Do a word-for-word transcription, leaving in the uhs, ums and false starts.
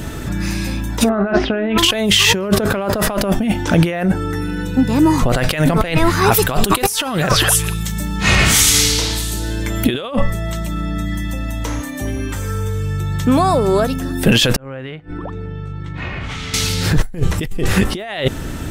Oh, that's training, training sure took a lot of out of me, again. But I can't complain, I've got to get stronger. You know? Finish it already? Yeah.